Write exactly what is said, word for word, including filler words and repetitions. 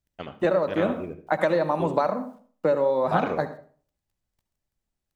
Llama. Tierra batida. Acá le llamamos barro, pero ajá, barro.